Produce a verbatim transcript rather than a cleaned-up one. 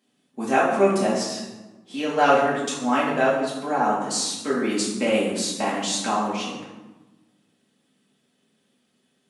Without protest, he allowed her to twine about his brow the spurious bay of Spanish scholarship.